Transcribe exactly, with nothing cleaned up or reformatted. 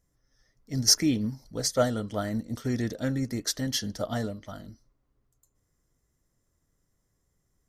In the scheme, West Island Line included only the extension to Island Line.